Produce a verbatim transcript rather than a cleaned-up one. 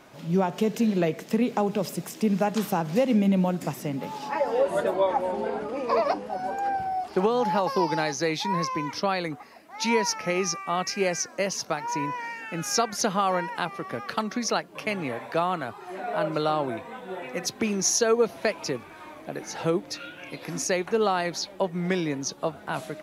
you are getting like three out of sixteen. That is a very minimal percentage. The World Health Organization has been trialling G S K's R T S S vaccine in sub-Saharan Africa, countries like Kenya, Ghana and Malawi. It's been so effective that it's hoped it can save the lives of millions of Africans.